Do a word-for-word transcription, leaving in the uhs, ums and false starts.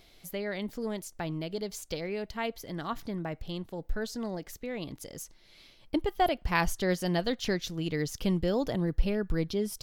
They are influenced by negative stereotypes and often by painful personal experiences. Empathetic pastors and other church leaders can build and repair bridges